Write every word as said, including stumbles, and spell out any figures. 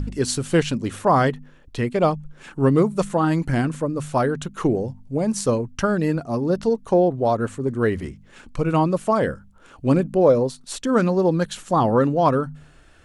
is sufficiently fried, take it up, remove the frying pan from the fire to cool. When so, turn in a little cold water for the gravy. Put it on the fire. When it boils, stir in a little mixed flour and water.